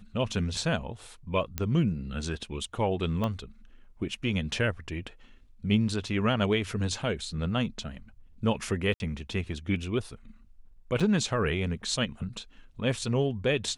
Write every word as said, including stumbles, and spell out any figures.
not himself, but the moon, as it was called in London, which, being interpreted, means that he ran away from his house in the night time, not forgetting to take his goods with him, but in his hurry and excitement left an old bedstead